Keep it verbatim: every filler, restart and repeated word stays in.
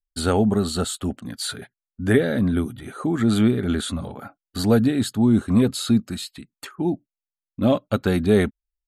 за образ заступницы. Дрянь люди, хуже зверя лесного. Злодейству их нет сытости. Тьфу! Но, отойдя и